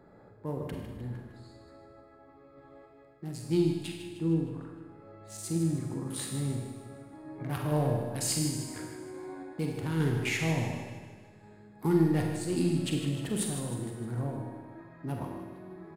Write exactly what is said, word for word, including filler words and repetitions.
Povinnost. नजदीक दूर, सिर گرسنه، رها اسیر، دلتنگ شاد، آن لحظه ای که بی تو سرآید مرا نباد.